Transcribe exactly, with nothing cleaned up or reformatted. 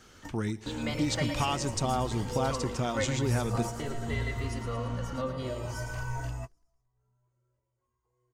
These composite tiles or plastic tiles usually have a bit. Still clearly visible as low heels.